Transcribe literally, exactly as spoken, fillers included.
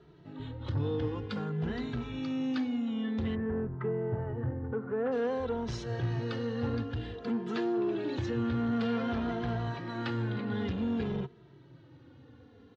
होता नहीं मिलके गैरों से दूर जाना नहीं।